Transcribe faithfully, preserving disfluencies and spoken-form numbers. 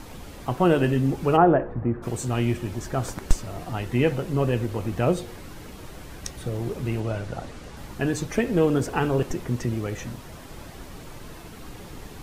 I point out that in, when I lecture these courses, I usually discuss this uh, idea, but not everybody does, so be aware of that. And it's a trick known as analytic continuation.